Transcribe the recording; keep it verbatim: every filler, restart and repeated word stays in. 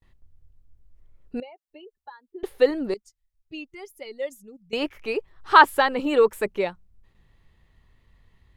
ਮੈਂ pink panther film ਵਿੱਚ Peter sailors ਨੂੰ ਦੇਖ ਕੇ ਹਾਸਾ ਨਹੀਂ ਰੋਕ ਸਕਿਆ।